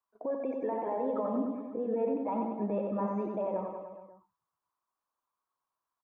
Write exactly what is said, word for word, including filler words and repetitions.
Aŭskultis la klarigojn liveritajn de Maziero.